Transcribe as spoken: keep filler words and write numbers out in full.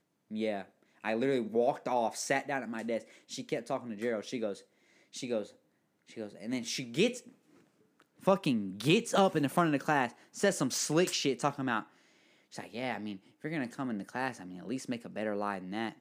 Yeah. I literally walked off, sat down at my desk. She kept talking to Gerald. She goes, she goes, she goes, and then she gets, fucking gets up in the front of the class, says some slick shit talking about, she's like, yeah, I mean, if you're going to come into class, I mean, at least make a better lie than that.